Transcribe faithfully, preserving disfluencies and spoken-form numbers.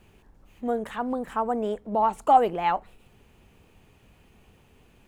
มึงคะมึงคะวันนี้บอสก็อีกแล้ว